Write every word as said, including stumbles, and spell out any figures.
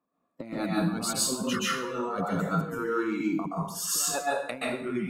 And I saw the trailer, I got very upset, angry,